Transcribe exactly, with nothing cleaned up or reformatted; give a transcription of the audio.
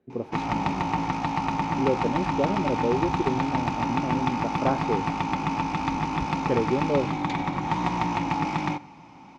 profesional. ¿Lo tenéis claro? ¿Me lo podéis decir en una, en una única frase, creyendo